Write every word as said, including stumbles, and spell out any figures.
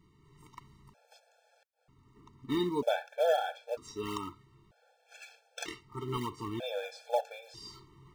And we're back. Alright, let's uh, I don't know what's on any of these floppies.